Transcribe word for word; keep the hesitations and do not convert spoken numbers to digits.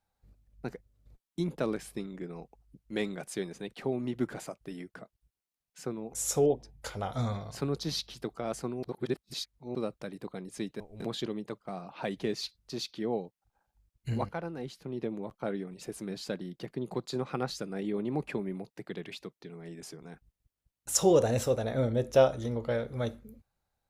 なんか、インタレスティングの面が強いんですね。興味深さっていうか、その、そうかな。うん。その知識とか、その独自知識だったりとかについての面白みとか背景し知識をわうん。からない人にでもわかるように説明したり、逆にこっちの話した内容にも興味持ってくれる人っていうのがいいですよね。そうだね、そうだね。うん、めっちゃ言語化うまい